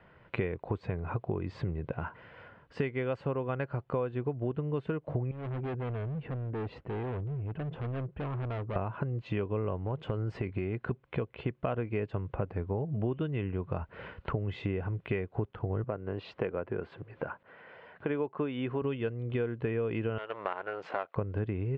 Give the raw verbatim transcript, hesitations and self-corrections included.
꽤 고생하고 있습니다. 세계가 서로 간에 가까워지고 모든 것을 공유하게 되는 현대 시대에 오니 이런 전염병 하나가 한 지역을 넘어 전 세계에 급격히 빠르게 전파되고 모든 인류가 동시에 함께 고통을 받는 시대가 되었습니다. 그리고 그 이후로 연결되어 일어나는 많은 사건들이